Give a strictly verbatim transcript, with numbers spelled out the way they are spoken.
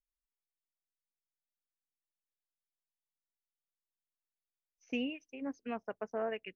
Sí, sí, nos, nos ha pasado de que